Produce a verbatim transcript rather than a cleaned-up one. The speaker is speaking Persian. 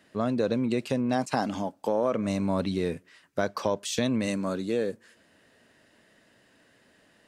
لاین داره میگه که نه تنها غار معماریه و کاپشن معماریه،